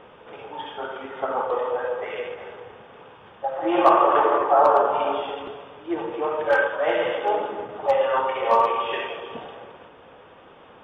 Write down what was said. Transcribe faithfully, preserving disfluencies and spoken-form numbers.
Muszą być samopośrednie. La prima cosa che Paolo dice, io ti ho trasmesso quello che ho ricevuto.